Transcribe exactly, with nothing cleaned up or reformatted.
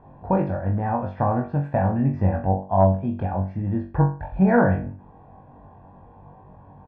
quasar. And now astronomers have found an example of a galaxy that is preparing